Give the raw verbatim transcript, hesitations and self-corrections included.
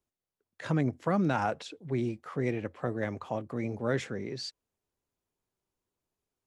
coming from that, we created a program called Green Groceries.